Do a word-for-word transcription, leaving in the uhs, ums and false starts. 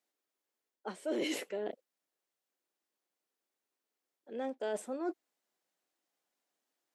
あ、そうですか。なんかその